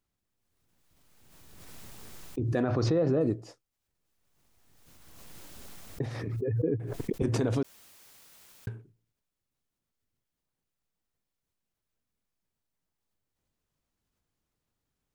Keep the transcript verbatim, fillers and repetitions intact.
التنافسية زادت. التنافس.